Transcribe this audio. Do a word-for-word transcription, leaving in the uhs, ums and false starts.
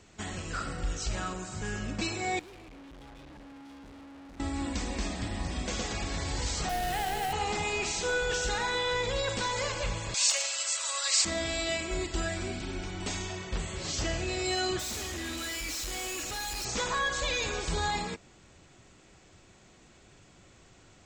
奈何桥分别，谁是谁非，谁错谁对，谁又是为谁放下情